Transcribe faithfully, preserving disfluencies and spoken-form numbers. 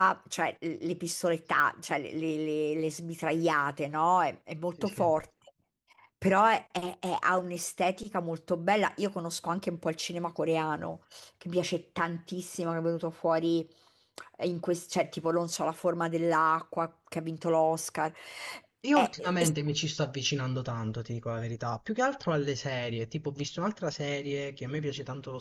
cioè l le pistoletta cioè le le le le smitragliate, no, è è Sì, molto sì. forte, però è è è ha un'estetica molto bella. Io conosco anche un po' il cinema coreano, che mi piace tantissimo, che è venuto fuori in ques cioè tipo, non so, La forma dell'acqua, che ha vinto l'Oscar. Io È è ultimamente mi ci sto avvicinando tanto, ti dico la verità, più che altro alle serie, tipo ho visto un'altra serie che a me piace tanto lo